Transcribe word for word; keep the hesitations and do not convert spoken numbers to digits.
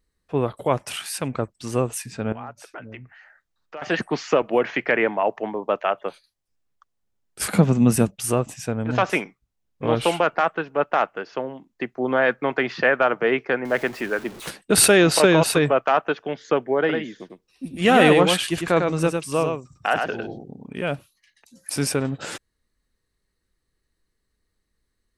Vou dar quatro. Isso é um bocado pesado, sinceramente. Quatro, mano, tipo, tu achas que o sabor ficaria mal para uma batata? Ficava demasiado pesado, Pensa sinceramente. assim, Eu não são acho. batatas batatas, são tipo, não é, não tem cheddar, bacon e mac and cheese, é tipo Eu sei, eu um sei, eu pacote de sei. batatas com sabor a isso. Yeah, eu, acho que ia ficar demasiado pesado. Achas? Tipo, yeah, sinceramente.